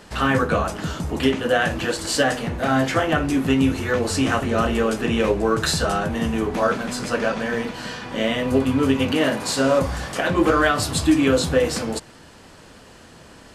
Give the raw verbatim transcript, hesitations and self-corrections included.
HiRegard. We'll get into that in just a second. Uh, trying out a new venue here. We'll see how the audio and video works. Uh, I'm in a new apartment since I got married, and we'll be moving again. So, kind of moving around some studio space, and we'll